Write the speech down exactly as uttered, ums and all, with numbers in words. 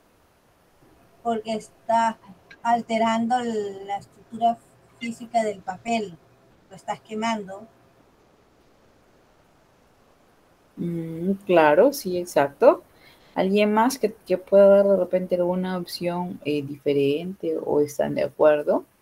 porque está alterando la estructura física del papel, lo estás quemando. Mm, claro, sí, exacto. ¿Alguien más que, que pueda dar de repente alguna opción eh, diferente o están de acuerdo?